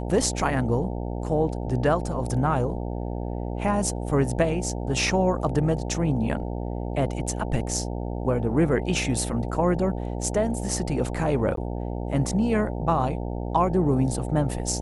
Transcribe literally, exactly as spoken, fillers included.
This triangle, called the Delta of the Nile, has for its base the shore of the Mediterranean. At its apex, where the river issues from the corridor, stands the city of Cairo, and nearby are the ruins of Memphis.